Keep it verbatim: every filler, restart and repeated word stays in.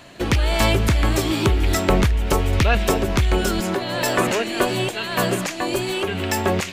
बस